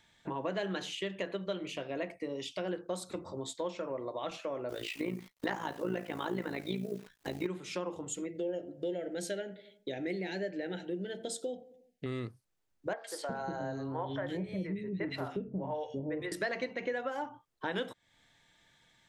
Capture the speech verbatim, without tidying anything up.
ما هو بدل ما الشركه تفضل مشغلاك تشتغل التاسك ب خمستاشر ولا ب عشرة ولا ب عشرين، لا هتقول لك يا معلم انا اجيبه اديله في الشهر خمسمية دولار مثلا يعمل لي عدد لا محدود من التاسكات. امم بس فالمواقع دي بتدفع. وهو بالنسبه لك انت كده بقى هندخل